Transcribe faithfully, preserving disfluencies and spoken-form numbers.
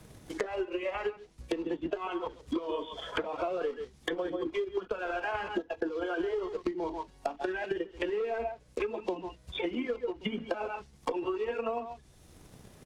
fiscal real que necesitaban los, los trabajadores. Hemos discutido el impuesto a la ganancia, hasta que lo vea Leo, que fuimos a frenar de pelea. Hemos conseguido conquistas con gobiernos